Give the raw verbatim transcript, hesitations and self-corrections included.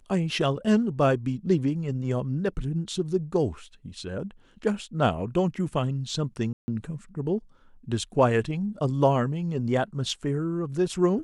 "I shall end by believing in the omnipotence of the ghost," he said. "Just now, don't you find something uncomfortable, disquieting, alarming in the atmosphere of this room?"